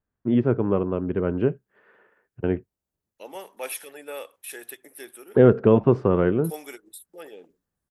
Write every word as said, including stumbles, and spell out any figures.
İyi takımlarından biri bence. Yani Ama başkanıyla şey teknik direktörü Evet, Galatasaraylı. kongre üyesi falan yani.